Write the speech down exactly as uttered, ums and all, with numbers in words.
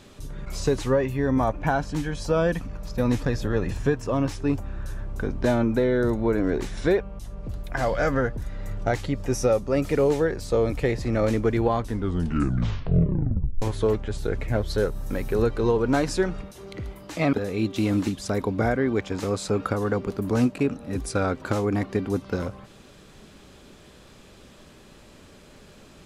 Sits right here on my passenger side. It's the only place it really fits, honestly, because down there wouldn't really fit. However, I keep this uh, blanket over it, so in case, you know, anybody walking doesn't get me. Also, just to help it make it look a little bit nicer. And the A G M Deep Cycle battery, which is also covered up with the blanket. It's uh, connected with the